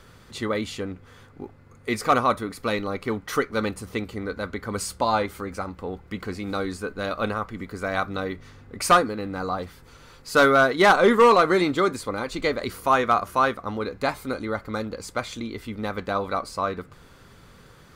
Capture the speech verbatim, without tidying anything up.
situation. It's kind of hard to explain. Like, he'll trick them into thinking that they've become a spy, for example, because he knows that they're unhappy because they have no excitement in their life. So, uh, yeah, overall, I really enjoyed this one. I actually gave it a five out of five and would definitely recommend it, especially if you've never delved outside of